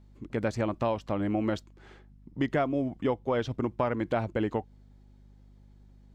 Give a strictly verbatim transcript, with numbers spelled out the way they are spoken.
ketä siellä on taustalla, niin mun mielestä mikään muu joukkue ei sopinut paremmin tähän peliin kuin